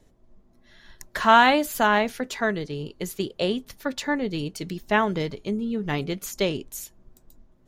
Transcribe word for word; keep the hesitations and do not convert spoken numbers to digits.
Chi Psi Fraternity is the eighth fraternity to be founded in the United States.